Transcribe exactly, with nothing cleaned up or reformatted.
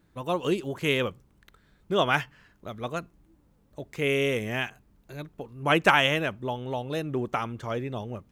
เราก็เอ้ยโอเคแบบนึกออกไหมแบบเราก็โอเคอย่างเงี้ยงั้นไว้ใจให้แบบลองลองเล่นดูตามช้อยที่น้องแบบ